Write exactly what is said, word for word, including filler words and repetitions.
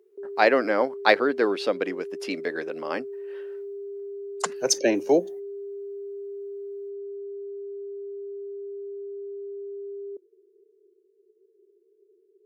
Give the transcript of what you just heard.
I don't know. I heard there was somebody with a team bigger than mine. That's painful.